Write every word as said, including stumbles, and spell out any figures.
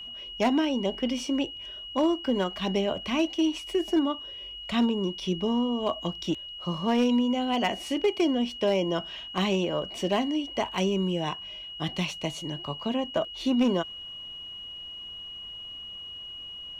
病の苦しみ、多くの壁を体験しつつも、神に希望を置き、微笑みながらすべての人への愛を貫いた歩みは、私たちの心と日々の